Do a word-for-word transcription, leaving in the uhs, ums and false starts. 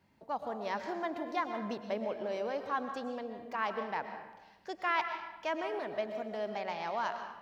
กับคนเนี้ยคือมันทุกอย่างมันบิดไปหมดเลยเว้ยความจริงมันกลายเป็นแบบคือกลายแกไม่เหมือนเป็นคนเดิมไปแล้วอ่ะ